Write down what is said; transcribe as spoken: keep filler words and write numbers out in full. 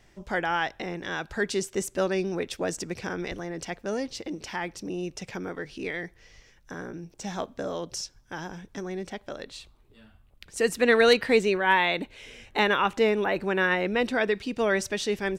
Pardot and uh, purchased this building, which was to become Atlanta Tech Village, and tagged me to come over here um, to help build uh, Atlanta Tech Village. Yeah. So it's been a really crazy ride. And often, like when I mentor other people, or especially if I'm